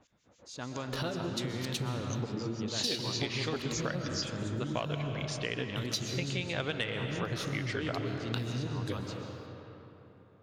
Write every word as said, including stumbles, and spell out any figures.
相关的他的女人他的中国也在喜欢 Soon, a short pregnant, the father to be stated, thinking of a name for his future daughter.